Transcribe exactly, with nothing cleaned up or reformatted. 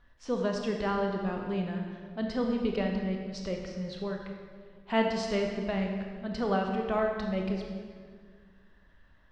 Sylvester dallied about Lena until he began to make mistakes in his work, had to stay at the bank until after dark to make his